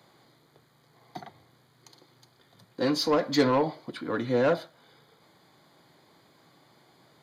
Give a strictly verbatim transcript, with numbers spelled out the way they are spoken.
Then select General, which we already have.